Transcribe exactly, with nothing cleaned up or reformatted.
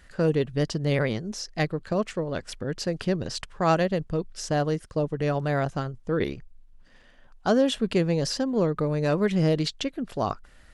coded veterinarians, agricultural experts, and chemists prodded and poked Sally's Cloverdale Marathon three. Others were giving a similar going over to Hetty's chicken flock.